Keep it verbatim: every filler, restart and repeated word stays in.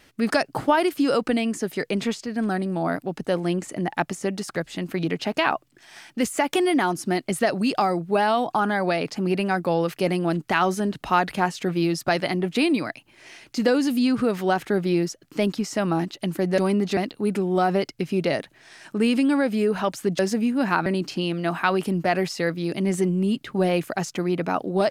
We've got quite a few openings, so if you're interested in learning more, we'll put the links in the episode description for you to check out. The second announcement is that we are well on our way to meeting our goal of getting one thousand podcast reviews by the end of January. To those of you who have left reviews, thank you so much. And for the Join the Joint, we'd love it if you did. Leaving a review helps the those of you who have any team know how we can better serve you and is a neat way for us to read about what